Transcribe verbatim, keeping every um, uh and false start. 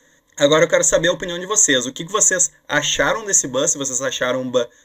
Agora eu quero saber a opinião de vocês. O que vocês acharam desse bus? Se vocês acharam um, bu